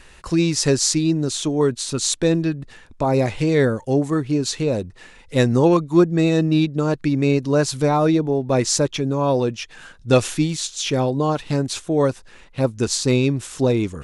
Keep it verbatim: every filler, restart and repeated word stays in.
Cleese has seen the sword suspended by a hair over his head, and though a good man need not be made less valuable by such a knowledge, the feast shall not henceforth have the same flavor.